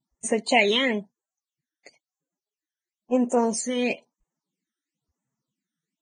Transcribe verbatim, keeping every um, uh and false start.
soy Chayanne. Entonces,